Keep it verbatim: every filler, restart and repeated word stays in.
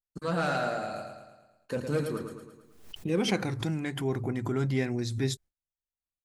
اسمها كارتون نتورك. يا باشا كرتون نتورك ونيكولوديان وسبيس